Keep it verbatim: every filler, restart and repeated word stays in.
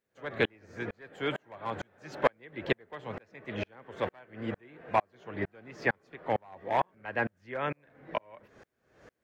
Je souhaite que les études soient rendues disponibles. Les Québécois sont assez intelligents pour se faire une idée basée sur les données scientifiques qu'on va avoir. Madame Dionne